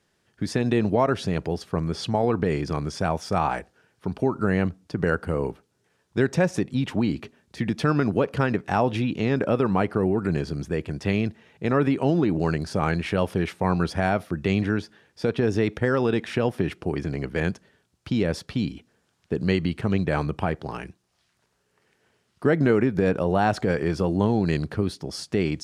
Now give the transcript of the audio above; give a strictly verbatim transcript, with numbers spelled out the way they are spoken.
who send in water samples from the smaller bays on the south side, from Port Graham to Bear Cove. They're tested each week to determine what kind of algae and other microorganisms they contain and are the only warning signs shellfish farmers have for dangers such as a paralytic shellfish poisoning event, P S P, that may be coming down the pipeline. Greg noted that Alaska is alone in coastal states